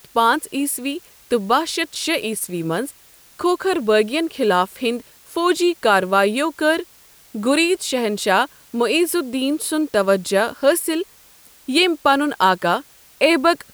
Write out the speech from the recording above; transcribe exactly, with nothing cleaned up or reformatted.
پانٛژ عیسوی تہٕ باہ شیتھ شےٚ عیسوی منٛز کھوکھر بٲغین خٕلاف ہٕنٛدۍ فوجی کاروٲیِو کٔر غورید شہنشاہ معیز الدین سُنٛد توجہ حٲصِل ییٚمۍ پنُن آقا ایبک